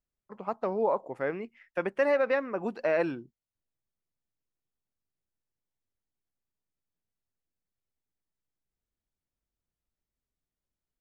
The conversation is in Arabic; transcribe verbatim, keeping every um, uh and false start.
برضه حتى وهو اقوى، فاهمني؟ فبالتالي هيبقى بيعمل مجهود اقل.